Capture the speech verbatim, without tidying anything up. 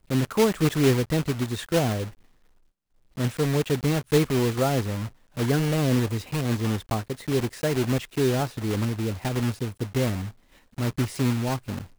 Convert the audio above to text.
In the court which we have attempted to describe, and from which a damp vapor was rising, a young man with his hands in his pockets, who had excited much curiosity among the inhabitants of the den, might be seen walking.